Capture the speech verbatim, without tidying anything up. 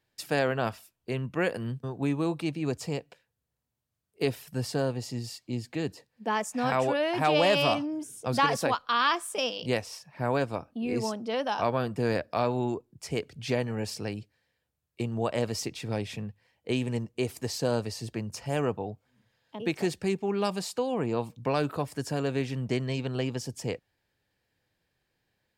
Fair enough. In Britain, we will give you a tip if the service is, is good. That's not How, true, however, James. That's say, what I say. Yes, however. You won't do that. I won't do it. I will tip generously in whatever situation, even in, if the service has been terrible, because people love a story of bloke off the television, didn't even leave us a tip.